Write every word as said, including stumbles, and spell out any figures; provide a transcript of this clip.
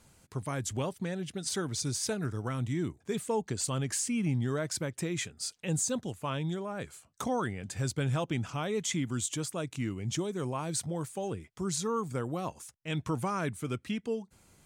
provides wealth management services centered around you. They focus on exceeding your expectations and simplifying your life. Corient has been helping high achievers just like you enjoy their lives more fully, preserve their wealth, and provide for the people